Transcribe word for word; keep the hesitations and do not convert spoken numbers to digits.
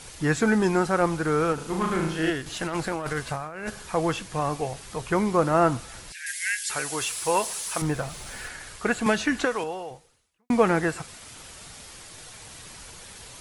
예수를 믿는 사람들은 누구든지 신앙생활을 잘 하고 싶어 하고 또 경건한 삶을 살고 싶어 합니다. 그렇지만 실제로 경건하게 사